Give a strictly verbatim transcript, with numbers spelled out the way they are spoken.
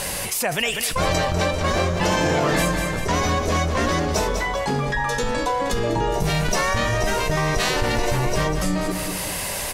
seven, eight.